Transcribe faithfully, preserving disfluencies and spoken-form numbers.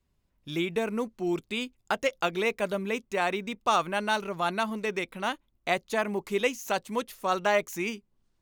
Leader ਨੂੰ ਪੂਰਤੀ ਅਤੇ ਅਗਲੇ ਕਦਮ ਲਈ ਤਿਆਰੀ ਦੀ ਭਾਵਨਾ ਨਾਲ ਰਵਾਨਾ ਹੁੰਦੇ ਦੇਖਣਾ ਐਚ ਆਰ ਮੁਖੀ ਲਈ ਸੱਚਮੁੱਚ ਫਲਦਾਇਕ ਸੀ।